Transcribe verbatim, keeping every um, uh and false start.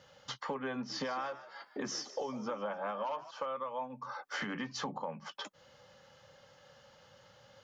Potenzial ist unsere Herausforderung für die Zukunft.